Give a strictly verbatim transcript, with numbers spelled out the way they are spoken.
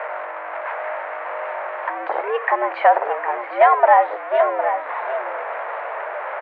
Анжелика начесана. С днем рождения!